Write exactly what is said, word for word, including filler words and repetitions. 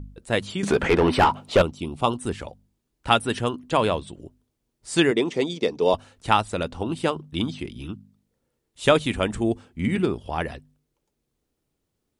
在妻子陪同下向警方自首。他自称赵耀祖，次日凌晨一点多掐死了同乡林雪莹。消息传出，舆论哗然。